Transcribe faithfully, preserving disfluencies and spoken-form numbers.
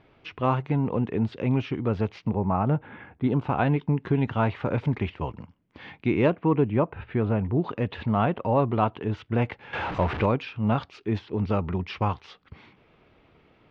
sprachigen und ins Englische übersetzten Romane, die im Vereinigten Königreich veröffentlicht wurden. Geehrt wurde Diop für sein Buch At Night All Blood is Black, auf Deutsch Nachts ist unser Blut schwarz.